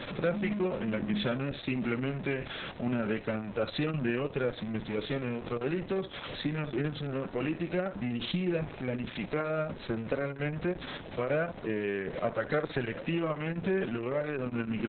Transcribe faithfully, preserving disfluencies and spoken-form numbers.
gráfico en la que ya no es simplemente una decantación de otras investigaciones de otros delitos, sino es una política dirigida, planificada centralmente para eh, atacar selectivamente lugares donde el micro